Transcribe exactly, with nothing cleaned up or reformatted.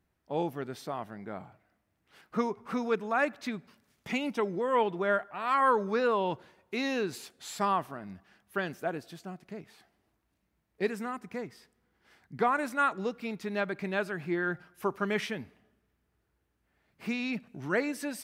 over the sovereign God, who, who would like to paint a world where our will is sovereign. Friends, that is just not the case. It is not the case. God is not looking to Nebuchadnezzar here for permission. He raises